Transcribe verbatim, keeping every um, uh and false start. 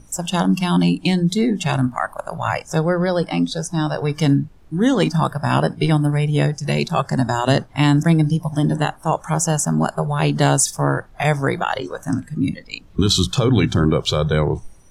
of Chatham County into Chatham Park with a white. So we're really anxious now that we can really talk about it, be on the radio today talking about it, and bringing people into that thought process and what the white does for everybody within the community. This is totally turned upside down with